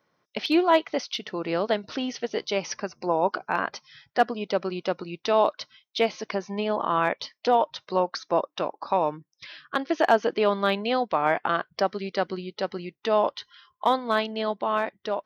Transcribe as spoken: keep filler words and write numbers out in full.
If you like this tutorial, then please visit Jessica's blog at w w w dot jessicas nail art dot blogspot dot com and visit us at the Online Nail Bar at w w w dot online nail bar dot